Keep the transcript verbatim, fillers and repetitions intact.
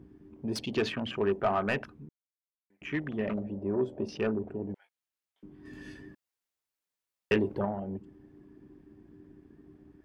d'explications sur les paramètres. YouTube, il y a une vidéo spéciale autour du elle étant